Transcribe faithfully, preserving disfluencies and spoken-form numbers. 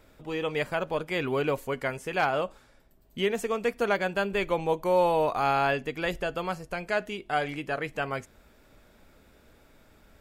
pudieron viajar porque el vuelo fue cancelado. Y en ese contexto la cantante convocó al tecladista Thomas Stancati, al guitarrista Max